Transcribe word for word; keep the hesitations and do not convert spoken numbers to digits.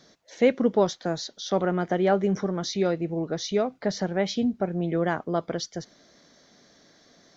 Fer propostes sobre material d'informació i divulgació que serveixin per millorar la prestació